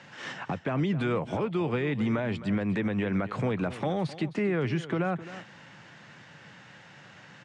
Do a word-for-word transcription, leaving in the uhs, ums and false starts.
a permis de redorer l'image d'Emmanuel Macron et de la France, qui était jusque-là